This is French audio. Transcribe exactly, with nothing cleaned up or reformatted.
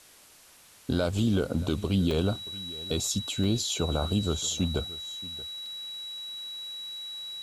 La ville de Brielle est située sur la rive sud.